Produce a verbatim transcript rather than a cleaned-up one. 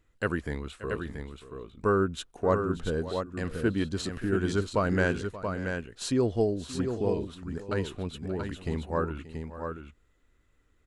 Everything was frozen. Everything was frozen. Birds, quadrupeds, quadrupeds amphibia disappeared as if by magic. As if by magic. Seal holes reclosed. The ice once more became harder. Became harder.